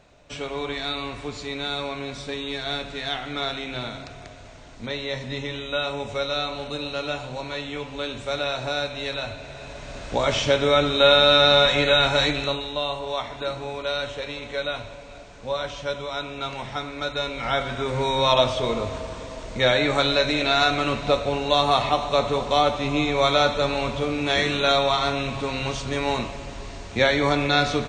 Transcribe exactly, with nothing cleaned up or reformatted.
شرور أنفسنا ومن سيئات أعمالنا، من يهده الله فلا مضل له ومن يضلل فلا هادي له، وأشهد أن لا إله إلا الله وحده لا شريك له، وأشهد أن محمدًا عبده ورسوله. يا أيها الذين آمنوا اتقوا الله حق تقاته ولا تموتن إلا وأنتم مسلمون. يا أيها الناس